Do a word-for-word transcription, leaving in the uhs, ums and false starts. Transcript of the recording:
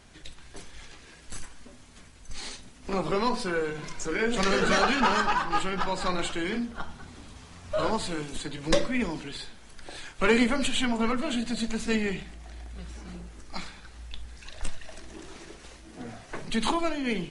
Non, vraiment, c'est vrai, j'en avais besoin d'une, hein. J'ai jamais pensé en acheter une. Vraiment, c'est du bon cuir en plus. Valérie, va me chercher mon revolver, je vais tout de suite l'essayer. Merci. Tu trouves, Valérie?